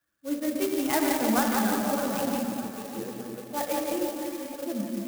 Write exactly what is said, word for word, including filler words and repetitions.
We've been thinking ever so much about what we can do, but it seems